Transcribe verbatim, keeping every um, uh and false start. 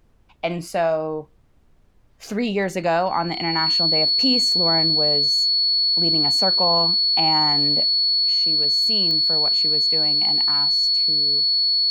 And so three years ago on the International Day of Peace, Lauren was leading a circle, and she was seen for what she was doing and asked to